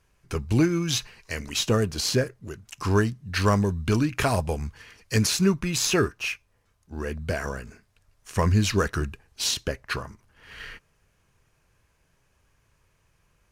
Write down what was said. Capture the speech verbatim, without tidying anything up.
the blues, and we started the set with great drummer Billy Cobham and Snoopy's Search, Red Baron, from his record Spectrum.